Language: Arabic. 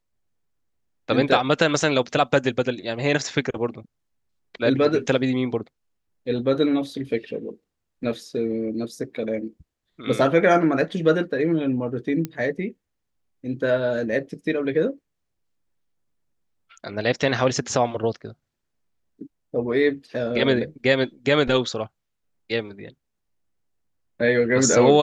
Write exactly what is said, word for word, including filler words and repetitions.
طب انت انت عامه مثلا لو بتلعب بادل بدل يعني هي نفس الفكره برضو، لا اللي البدل بتلعب ايد يمين برضو. البدل نفس الفكرة برضه، نفس نفس الكلام. بس امم. على فكرة أنا ما لعبتش بدل تقريبا غير مرتين في حياتي. أنت لعبت كتير قبل كده؟ انا لعبت يعني حوالي ست سبع مرات كده. طب وإيه بت... آه، لا. جامد جامد جامد قوي بصراحه، جامد يعني. أيوه جامد بس هو أوي.